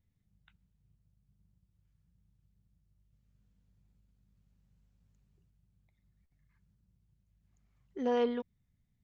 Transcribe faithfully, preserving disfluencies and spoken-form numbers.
Lo del